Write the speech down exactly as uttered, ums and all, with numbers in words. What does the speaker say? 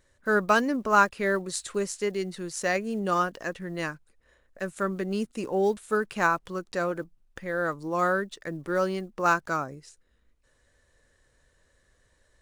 Her abundant black hair was twisted into a sagging knot at her neck, and from beneath the old fur cap looked out a pair of large and brilliant black eyes.